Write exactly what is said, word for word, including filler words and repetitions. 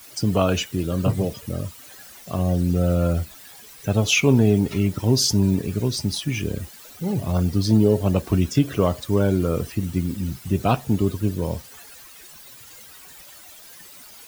zum Beispiel an der Woche, ne? Und äh, das ist schon ein, ein großen, ein großen Sujet. Oh. Und da sind ja auch an der Politik aktuell äh, viele De- Debatten darüber.